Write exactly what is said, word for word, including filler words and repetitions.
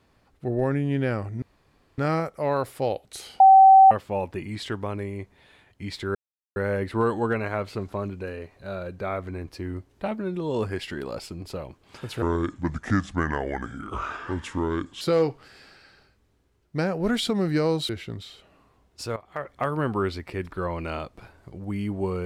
We're warning you now. Not our fault. Our fault. The Easter Bunny, Easter eggs. We're we're gonna have some fun today, uh, diving into diving into a little history lesson. So that's right. right. But the kids may not want to hear. That's right. So, Matt, what are some of y'all's traditions? So I, I remember as a kid growing up, we would.